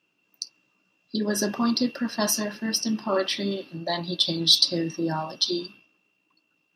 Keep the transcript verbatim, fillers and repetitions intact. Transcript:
He was appointed professor first in poetry and then he changed to theology.